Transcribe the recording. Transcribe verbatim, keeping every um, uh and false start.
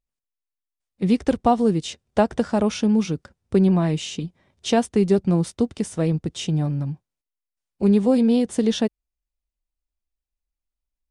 Виктор Павлович так-то хороший мужик, понимающий, часто идет на уступки своим подчиненным. У него имеется лишь